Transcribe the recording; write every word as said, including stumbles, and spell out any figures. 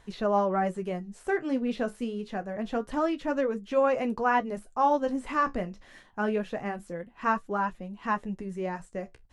We shall all rise again. Certainly we shall see each other, and shall tell each other with joy and gladness all that has happened, Alyosha answered, half laughing, half enthusiastic.